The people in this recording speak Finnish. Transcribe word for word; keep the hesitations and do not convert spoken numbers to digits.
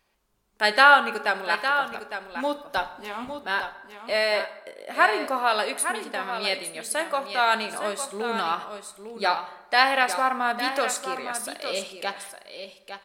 Tai tää on niinku tää mun lähtökohta. Niinku tää mun mutta, mutta mä, joo, äh, Harryn kohdalla yksi, Harryn mitä mä mietin jossain kohtaa, niin ois Luna. Ja tää heräs varmaan vitoskirjassa ehkä.